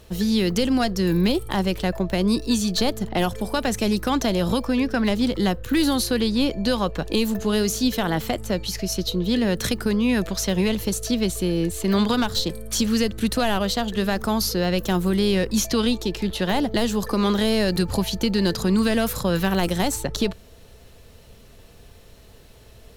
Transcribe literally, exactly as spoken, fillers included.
vit dès le mois de mai avec la compagnie EasyJet. Alors pourquoi ? Parce qu'Alicante, elle est reconnue comme la ville la plus ensoleillée d'Europe. Et vous pourrez aussi y faire la fête, puisque c'est une ville très connue pour ses ruelles festives et ses, ses nombreux marchés. Si vous êtes plutôt à la recherche de vacances avec un volet historique et culturel, là je vous recommanderais de profiter de notre nouvelle offre vers la Grèce, qui est